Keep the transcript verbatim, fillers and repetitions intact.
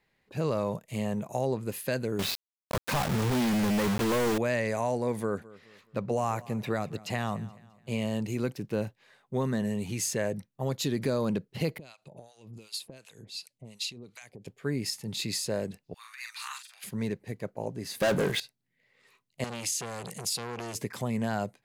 pillow, and all of the feathers are caught in the wind, and they blow away all over the block and throughout the town. And he looked at the woman and he said, I want you to go and to pick up all of those feathers. And she looked back at the priest and she said, well, it would be impossible for me to pick up all these feathers. And he said, and so it is to clean up